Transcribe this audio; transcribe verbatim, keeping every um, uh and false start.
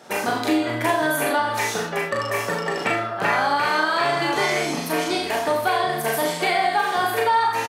Mam kilka lat lat, a gdy mi coś nie gra, to walca zaśpiewam raz, dwa.